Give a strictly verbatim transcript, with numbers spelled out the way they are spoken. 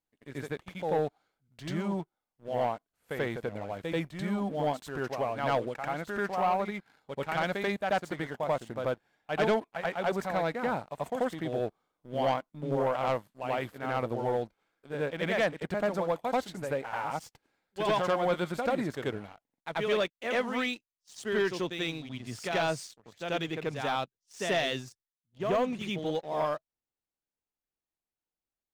is that people do want faith in their life. They do want spirituality. Now, what kind of spirituality? What kind of faith? That's the bigger question. But I don't. I, I was kind of like, yeah, of course people want more out of life and out of the world. And again, it depends on what questions they asked to determine whether the study is good or not. I feel like every spiritual thing we discuss or study that comes out says young people are